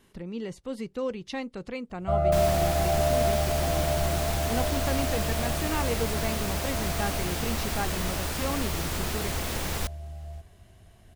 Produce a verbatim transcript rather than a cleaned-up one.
tremila espositori, centotrentanove un appuntamento internazionale dove vengono presentate le principali innovazioni di un settore